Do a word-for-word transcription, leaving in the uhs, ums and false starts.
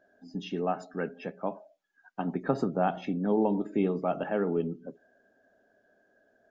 since she last read Chekhov, and because of that, she no longer feels like the heroine of